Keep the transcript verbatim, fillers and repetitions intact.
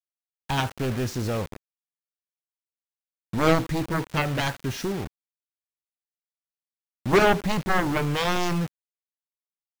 after this is over? Will people come back to shul? Will people remain